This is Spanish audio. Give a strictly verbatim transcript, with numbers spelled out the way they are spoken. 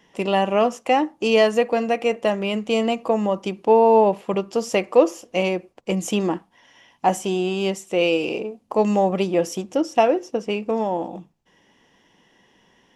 Sí, la rosca. Y haz de cuenta que también tiene como tipo frutos secos eh, encima. Así, este, como brillositos, ¿sabes? Así como...